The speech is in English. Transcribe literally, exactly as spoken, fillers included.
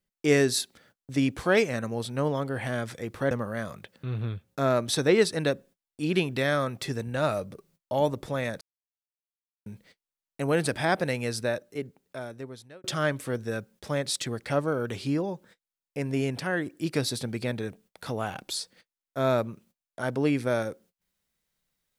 is the prey animals no longer have a predator around. Mm-hmm. Um, so they just end up eating down to the nub all the plants. And what ends up happening is that it uh, there was no time for the plants to recover or to heal, and the entire ecosystem began to collapse. Um, I believe uh,